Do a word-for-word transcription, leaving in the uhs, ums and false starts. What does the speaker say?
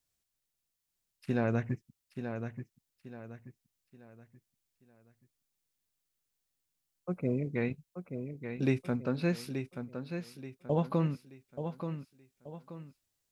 Sí, la verdad que sí, sí, la verdad que sí, sí, la verdad que sí, sí, la verdad que sí, sí, la verdad que sí. Ok, ok, ok, ok, listo, ok, ok, entonces, listo, ok, entonces, ok. listo, Vamos con, entonces, listo, vamos con, entonces, listo, vamos con, entonces.